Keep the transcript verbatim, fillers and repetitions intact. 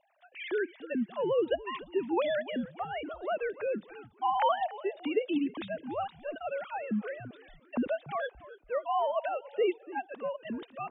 Shirts and polos, activewear, and fine leather goods, all at fifty to eighty percent less than other high-end brands. And the best part, they're all about safe, ethical, and responsible